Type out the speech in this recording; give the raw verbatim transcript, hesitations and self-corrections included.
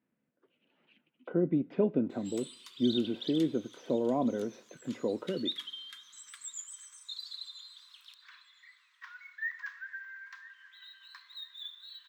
Kirby Tilt and Tumble uses a series of accelerometers to control Kirby.